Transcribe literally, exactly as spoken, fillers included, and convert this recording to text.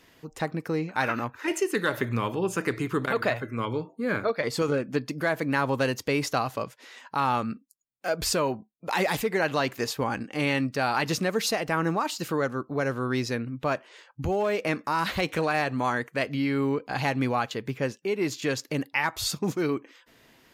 technically? I don't know. I'd say it's a graphic novel. It's like a paperback okay. graphic novel. Yeah. Okay, so the, the graphic novel that it's based off of. Um, uh, so I, I figured I'd like this one, and uh, I just never sat down and watched it for whatever, whatever reason. But boy, am I glad, Mark, that you had me watch it, because it is just an absolute